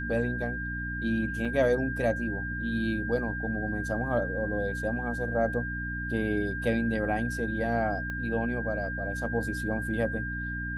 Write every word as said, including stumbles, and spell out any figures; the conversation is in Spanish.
Bellingham, y tiene que haber un creativo. Y bueno, como comenzamos a- o lo decíamos hace rato, que Kevin De Bruyne sería idóneo para, para esa posición, fíjate.